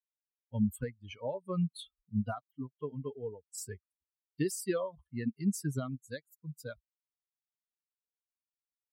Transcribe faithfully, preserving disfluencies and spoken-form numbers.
am Freitagabend und das flog in der Urlaubszeit. Dieses Jahr gehen insgesamt sechs Konzerte.